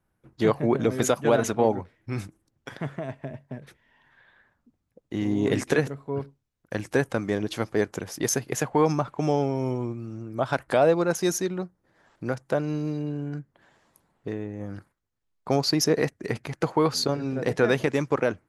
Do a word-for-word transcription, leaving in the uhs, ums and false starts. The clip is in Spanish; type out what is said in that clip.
Yo jugué- lo Yo, empecé a yo jugar hace tampoco. poco. Y el Uy, ¿qué tres otro juego? el tres también, el Age of Empires tres. Y ese, ese juego es más como, mm, más arcade, por así decirlo. No es tan... eh, ¿cómo se dice? Es, es que estos juegos son estrategia a ¿Estrategia? tiempo real.